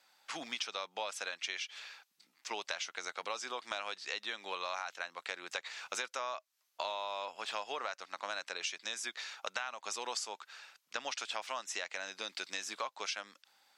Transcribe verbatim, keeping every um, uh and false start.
hú, micsoda balszerencsés flótások ezek a brazilok, mert hogy egy öngollal hátrányba kerültek. Azért a, a, hogyha a horvátoknak a menetelését nézzük, a dánok, az oroszok, de most, hogyha a franciák elleni döntőt nézzük, akkor sem